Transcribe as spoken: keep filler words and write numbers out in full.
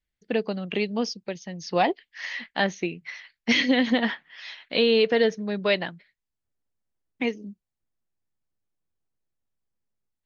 pero con un ritmo súper sensual, así. Y, pero es muy buena. Es,